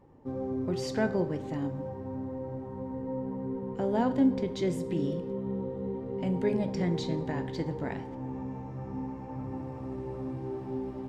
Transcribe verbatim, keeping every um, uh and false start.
or struggle with them. Allow them to just be and bring attention back to the breath.